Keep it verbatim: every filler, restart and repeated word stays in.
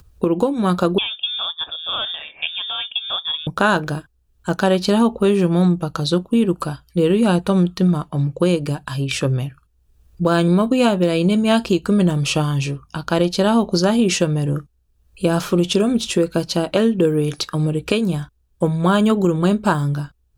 kuruga omu mwaka gwa mukaaga akarekeraho kwejuma omu mpaka z'okwiruka reero yaata omutima omu kwega ah'ishomero. Bwanyuma obu yabaire aine emyaka ikumi na mushanju akarekeraho kuza ah'ishomero yafurukira omu kicweka kya Eldoret omuri Kenya omu mwanya ogurimu empanga